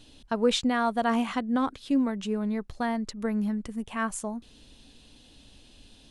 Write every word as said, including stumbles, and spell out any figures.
I wish now that I had not humored you in your plan to bring him to the castle.